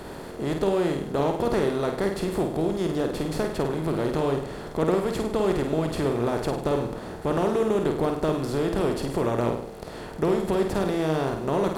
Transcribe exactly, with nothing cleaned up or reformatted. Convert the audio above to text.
Ý tôi, đó có thể là cách chính phủ cũ nhìn nhận chính sách trong lĩnh vực ấy thôi. Còn đối với chúng tôi thì môi trường là trọng tâm và nó luôn luôn được quan tâm dưới thời chính phủ lao động. Đối với Tania, nó là